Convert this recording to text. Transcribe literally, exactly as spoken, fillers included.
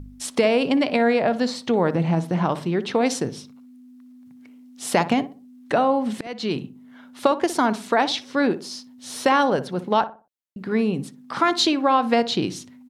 Stay in the area of the store that has the healthier choices. Second, go veggie. Focus on fresh fruits, salads with lots of greens, crunchy raw veggies,